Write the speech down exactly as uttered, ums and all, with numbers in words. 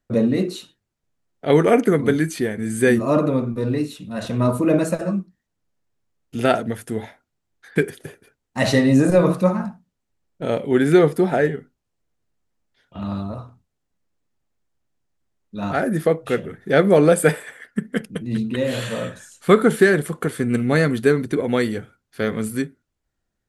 بلتش. او الارض ما اتبلتش يعني ازاي؟ الارض ما تبلتش عشان مقفوله مثلا. لا مفتوح. عشان الازازه مفتوحه. اه والازازه مفتوحه ايوه. اه. لا. عادي مش فكر يا عم والله سهل. مش جاي خالص. فكر فيها يعني، فكر في ان الميه مش دايما بتبقى ميه، فاهم قصدي؟